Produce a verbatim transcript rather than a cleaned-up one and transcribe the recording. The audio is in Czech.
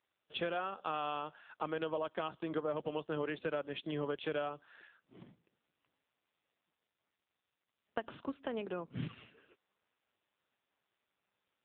večera a, a jmenovala castingového pomocného režiséra dnešního večera. Tak zkuste někdo.